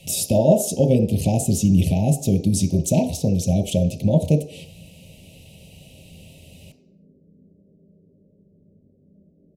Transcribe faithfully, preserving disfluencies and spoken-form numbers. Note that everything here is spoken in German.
Das, auch wenn der Käser seine Käse zweitausendsechs, als er selbstständig gemacht hat,